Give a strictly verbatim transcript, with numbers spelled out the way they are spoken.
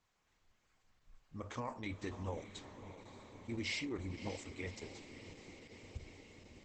McCartney did not. He was sure he would not forget it.